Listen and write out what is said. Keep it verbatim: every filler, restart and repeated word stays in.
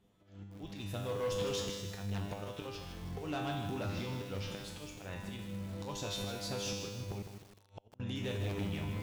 utilizando rostros que se cambian por otros o la manipulación de los gestos para decir cosas falsas sobre un pueblo o un líder de opinión.